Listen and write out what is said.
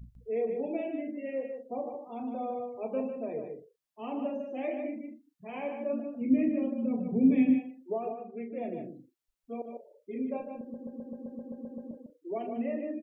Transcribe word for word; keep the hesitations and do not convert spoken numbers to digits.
A woman with a cup on the other side. On the side which had the image of the woman was written. So in the one name is